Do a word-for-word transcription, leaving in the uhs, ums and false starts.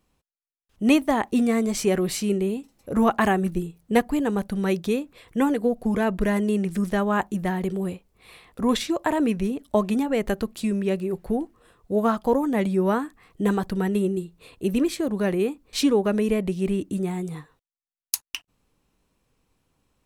Nĩ thaa inyanya cia rũcinĩ rwa aramithi na kwĩna matu maingĩ no nĩ gũkura mbura nini thutha wa ithaa rĩmwe. Rũciũ aramithi o nginya wetatũ kiumia gĩũku gũgakorwo na riũa na matu manini. Ithimi cia ũrugarĩ cirũgamĩire digrii inyanya.